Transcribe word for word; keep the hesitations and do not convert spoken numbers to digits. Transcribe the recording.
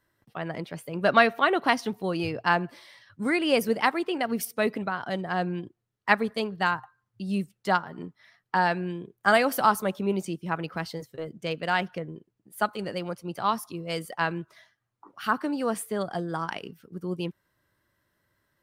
I find that interesting. But my final question for you um, really is, with everything that we've spoken about and um, everything that you've done, um, and I also asked my community if you have any questions for David Icke, and something that they wanted me to ask you is, um, how come you are still alive with all the